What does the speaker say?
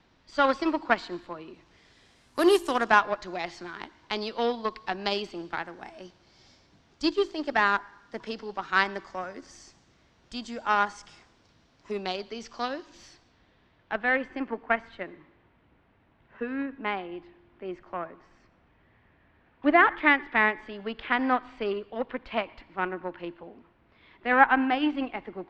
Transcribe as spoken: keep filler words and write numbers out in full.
So a simple question for you. When you thought about what to wear tonight, and you all look amazing, by the way, did you think about the people behind the clothes? Did you ask who made these clothes? A very simple question. Who made these clothes? Without transparency, we cannot see or protect vulnerable people. There are amazing ethical